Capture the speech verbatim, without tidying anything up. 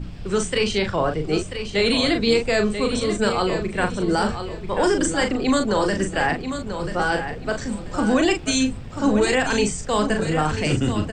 Hoeveel stress jy gehad het, nie? Nou hierdie hele week um, fokus ons nou al op die krag van lag, maar ons het besluit om iemand nader te trek wat, wat gewoonlik die gehore aan die skater lag het.